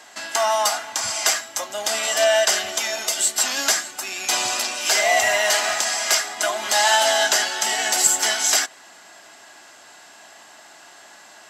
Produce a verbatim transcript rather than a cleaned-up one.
From the way that it used to be, yeah, no matter the distance.